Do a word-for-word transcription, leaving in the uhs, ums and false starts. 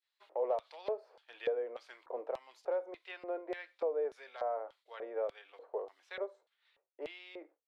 Hola a todos, el día de hoy nos encontramos transmitiendo en directo desde la guarida de los juegos meseros y